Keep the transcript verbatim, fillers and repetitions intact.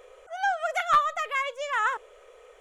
สรุปมึงจะขอแต่งงานจริงเหรอ